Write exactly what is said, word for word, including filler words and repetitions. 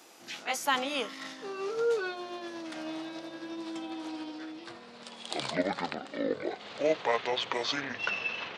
We staan hier. Opa, dat is Brazilië.